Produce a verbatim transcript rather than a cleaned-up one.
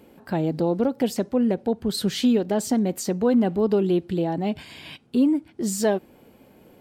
Kaj je dobro, ker se pol lepo posušijo, da se med seboj ne bodo lepli, a ne. In z